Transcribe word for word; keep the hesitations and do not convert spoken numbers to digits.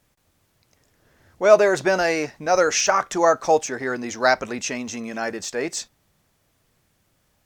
Well, there's been a, another shock to our culture here in these rapidly changing United States.